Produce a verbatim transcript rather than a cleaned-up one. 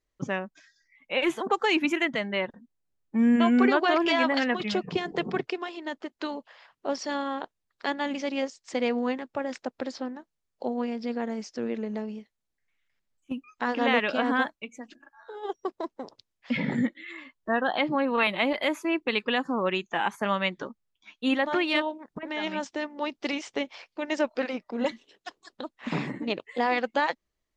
O sea, es un poco difícil de entender. No, Mm, pero No igual todos lo queda entienden a es la muy primera. choqueante porque imagínate tú, o sea, analizarías, ¿seré buena para esta persona o voy a llegar a destruirle la vida? Sí, Haga lo claro, que haga. ajá, exacto. La verdad es muy buena. Es, es mi película favorita hasta el momento. ¿Y la Ay, tuya? no, me Cuéntame. dejaste muy triste con esa película. Mira, la verdad.